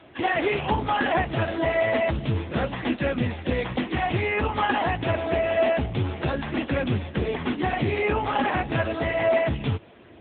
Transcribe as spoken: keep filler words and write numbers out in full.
यही उम्र है कर ले गलती से मिस्टेक, यही उम्र है कर ले गलती से मिस्टेक, यही उम्र है कर ले।